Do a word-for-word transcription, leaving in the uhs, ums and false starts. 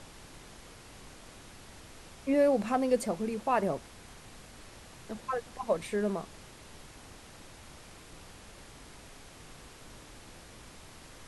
因为我怕那个巧克力化掉，那化了就不好吃了嘛。